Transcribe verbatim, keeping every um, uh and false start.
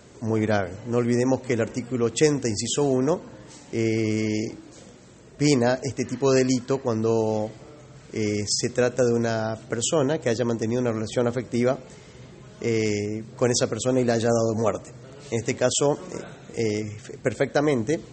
muy grave. No olvidemos que el artículo ochenta, inciso uno, eh, pena este tipo de delito cuando eh, se trata de una persona que haya mantenido una relación afectiva eh, con esa persona y le haya dado muerte. En este caso, eh, eh, perfectamente,